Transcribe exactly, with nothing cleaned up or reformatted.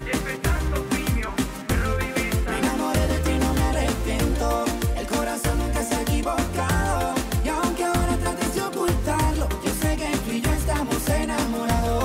Me enamoré de ti, no me arrepiento. El corazón nunca se ha equivocado. Y aunque ahora trates de ocultarlo, yo sé que tú y yo estamos enamorados.